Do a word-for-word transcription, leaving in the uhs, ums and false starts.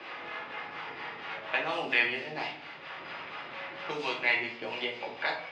Phải nói một điều như thế này, khu vực này được dọn dẹp một cách